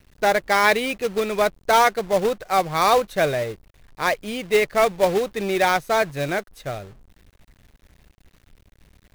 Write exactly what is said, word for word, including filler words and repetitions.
तरकारीक गुणवत्ताक बहुत अभाव छलैक आ ई देखब बहुत निराशाजनक छल।